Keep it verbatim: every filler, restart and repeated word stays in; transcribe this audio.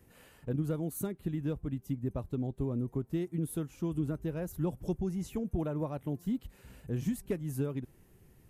Nous avons cinq leaders politiques départementaux à nos côtés. Une seule chose nous intéresse, leurs propositions pour la Loire-Atlantique. Jusqu'à dix heures,